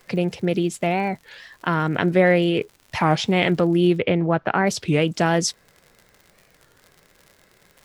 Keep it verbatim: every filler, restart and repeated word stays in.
marketing committees there. Um, I'm very passionate and believe in what the R S P A does.